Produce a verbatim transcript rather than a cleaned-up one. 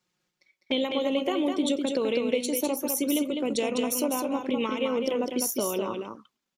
Nella modalità multigiocatore invece sarà possibile equipaggiare una sola arma primaria oltre alla pistola.